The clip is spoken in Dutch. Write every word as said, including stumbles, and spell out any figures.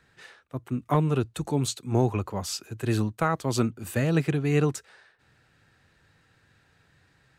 dat een andere toekomst mogelijk was. Het resultaat was een veiligere wereld